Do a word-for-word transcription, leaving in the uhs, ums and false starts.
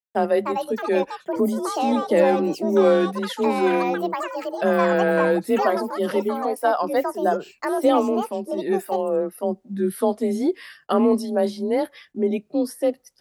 Ça va être Ça des va être trucs, heu, politiques, hem, ou heu, des choses, hem, heu, tu sais, par exemple, les rébellions et ça. En fait, la c'est un monde fanti heu, fan heu, fan de fantasy, un monde imaginaire, mais les concepts